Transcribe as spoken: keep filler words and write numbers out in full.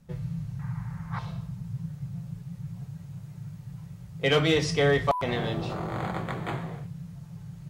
It'll be a scary fucking image.